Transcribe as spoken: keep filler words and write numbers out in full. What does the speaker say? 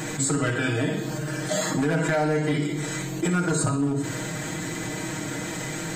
minister बैठे ने, मेरा ख्याल है कि इन्होंने सानू